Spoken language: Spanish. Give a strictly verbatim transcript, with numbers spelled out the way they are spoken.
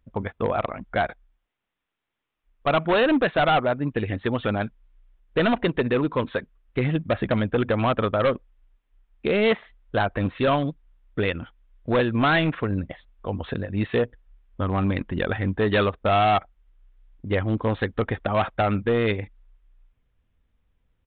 porque esto va a arrancar. Para poder empezar a hablar de inteligencia emocional, tenemos que entender un concepto, que es básicamente lo que vamos a tratar hoy, que es la atención plena, o el mindfulness, como se le dice normalmente. Ya la gente ya lo está, ya es un concepto que está bastante